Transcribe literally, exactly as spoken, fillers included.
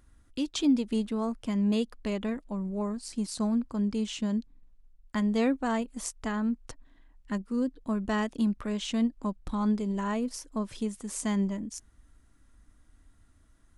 Each individual can make better or worse his own condition and thereby stamp a good or bad impression upon the lives of his descendants.